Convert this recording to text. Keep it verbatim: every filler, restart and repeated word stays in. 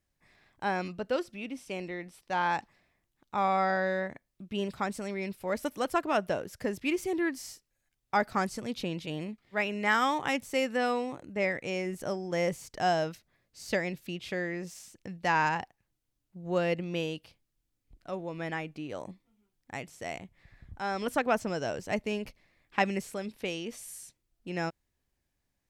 Um, but those beauty standards that are being constantly reinforced, let's, let's talk about those, because beauty standards are constantly changing. Right now, I'd say, though, there is a list of certain features that would make a woman ideal, mm-hmm. I'd say. Um, let's talk about some of those. I think having a slim face, you know,